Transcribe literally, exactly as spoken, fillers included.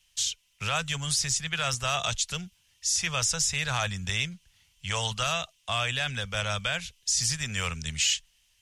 Radyomun sesini biraz daha açtım. Sivas'a seyir halindeyim. Yolda ailemle beraber sizi dinliyorum demiş.